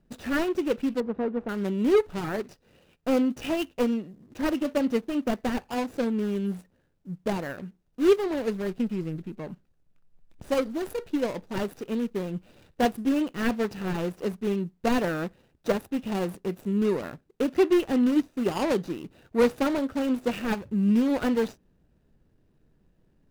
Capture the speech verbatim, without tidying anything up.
trying to get people to focus on the new part and take and try to get them to think that that also means better, even when it was very confusing to people. So this appeal applies to anything that's being advertised as being better just because it's newer. It could be a new theology where someone claims to have new understanding